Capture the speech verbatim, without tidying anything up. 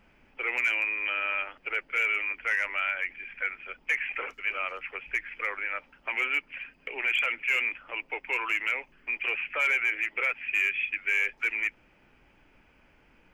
Rămâne un uh, reper în întreaga mea existență. Extraordinar, a fost extraordinar. Am văzut un eșantion al poporului meu într-o stare de vibrație și de demnitate